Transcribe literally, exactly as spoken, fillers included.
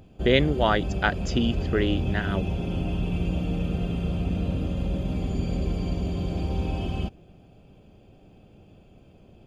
Bin white at T three now.